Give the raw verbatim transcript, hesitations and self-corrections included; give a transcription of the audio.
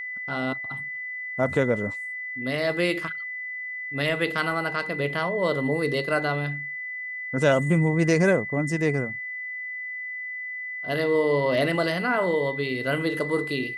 आ, आप क्या कर रहे हो? मैं अभी खा मैं अभी खाना वाना खा के बैठा हूँ और मूवी देख रहा था मैं। अच्छा, अब भी मूवी देख रहे हो? कौन सी देख रहे हो? अरे वो एनिमल है ना, वो अभी रणवीर कपूर की।